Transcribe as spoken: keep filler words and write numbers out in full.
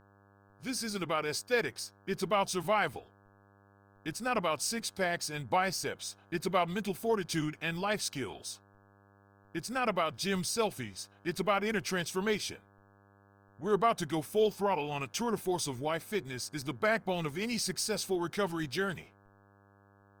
This isn't about aesthetics, it's about survival. It's not about six-packs and biceps, it's about mental fortitude and life skills. It's not about gym selfies, it's about inner transformation. We're about to go full throttle on a tour de force of why fitness is the backbone of any successful recovery journey.